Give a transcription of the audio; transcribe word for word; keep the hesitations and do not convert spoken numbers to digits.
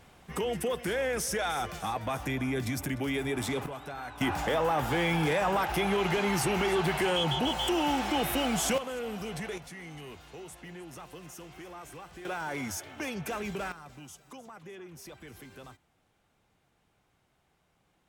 Com potência, a bateria distribui energia pro ataque. Ela vem, ela quem organiza o meio de campo. Tudo funcionando direitinho. Os pneus avançam pelas laterais, bem calibrados, com aderência perfeita na